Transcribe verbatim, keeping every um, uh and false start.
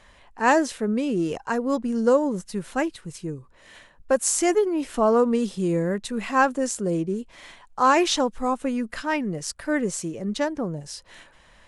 As for me, I will be loath to fight with you. But sithen ye follow me here to have this lady, I shall proffer you kindness, courtesy, and gentleness.